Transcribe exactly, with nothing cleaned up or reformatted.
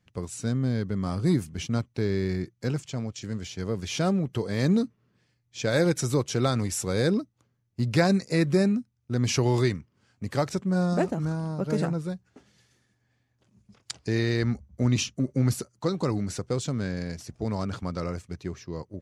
התפרסם במעריב בשנת אלף תשע מאות שבעים ושבע, ושם הוא טוען שהארץ הזאת שלנו, ישראל, היא גן עדן למשוררים. נקרא קצת מהרעיון הזה? הוא נש... הוא, הוא מס... קודם כל הוא מספר שם סיפור נורא נחמד על א' ב' יהושע. הוא